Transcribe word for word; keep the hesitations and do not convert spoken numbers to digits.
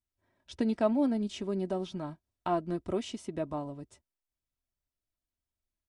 что никому она ничего не должна, а одной проще себя баловать.